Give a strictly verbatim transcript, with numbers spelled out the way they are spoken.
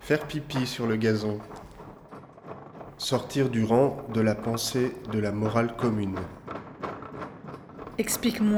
Faire pipi sur le gazon. Sortir du rang de la pensée de la morale commune. Explique-moi.